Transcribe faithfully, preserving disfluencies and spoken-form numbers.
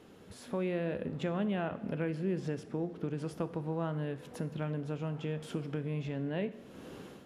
Swoje działania realizuje zespół, który został powołany w Centralnym Zarządzie Służby Więziennej.